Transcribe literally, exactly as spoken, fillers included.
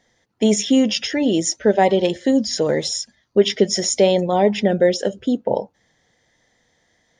These huge trees provided a food source which could sustain large numbers of people.